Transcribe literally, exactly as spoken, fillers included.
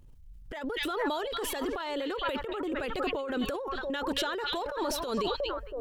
ప్రభుత్వం మౌలిక సదుపాయాలలో పెట్టుబడులు పెట్టకపోవడంతో నాకు చాలా కోపం వస్తోంది.